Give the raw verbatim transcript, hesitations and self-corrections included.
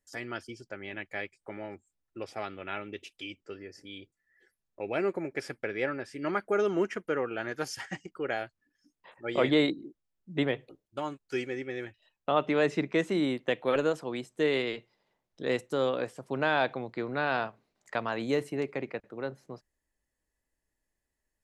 está bien macizo también acá, de que cómo los abandonaron de chiquitos y así. O bueno, como que se perdieron así. No me acuerdo mucho, pero la neta está curada. Oye, Oye, dime. No, tú dime, dime, dime. No, te iba a decir que si te acuerdas o viste esto, esto fue una, como que una camadilla así de caricaturas, no sé.